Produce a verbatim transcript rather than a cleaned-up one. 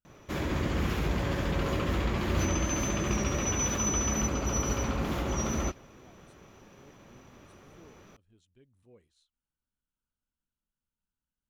His big voice.